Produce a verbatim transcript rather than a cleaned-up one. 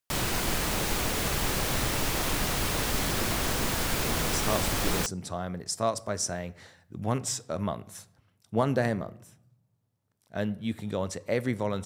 It starts with giving some time, and it starts by saying once a month, one day a month, and you can go onto every volunteer